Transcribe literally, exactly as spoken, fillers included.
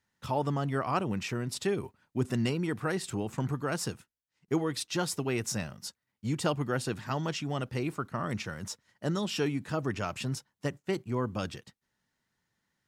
Call them on your auto insurance too with the Name Your Price tool from Progressive. It works just the way it sounds. You tell Progressive how much you want to pay for car insurance, and they'll show you coverage options that fit your budget.